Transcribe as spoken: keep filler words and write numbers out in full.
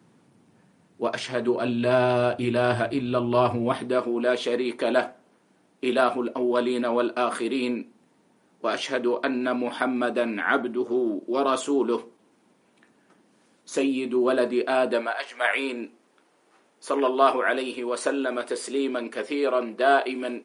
وأشهد أن لا إله إلا الله وحده لا شريك له إله الأولين والآخرين وأشهد أن محمدا عبده ورسوله سيد ولد آدم أجمعين صلى الله عليه وسلم تسليما كثيرا دائما